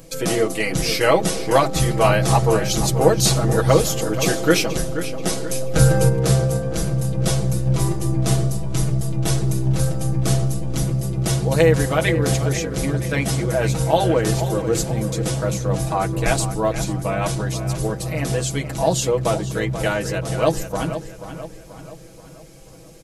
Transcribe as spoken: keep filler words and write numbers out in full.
Video Game Show, brought to you by Operation Sports. I'm your host, Richard Grisham. Well, hey everybody, Rich Grisham here. Thank you as always for listening to the Press Row Podcast, brought to you by Operation Sports, and this week also by the great guys at Wealthfront.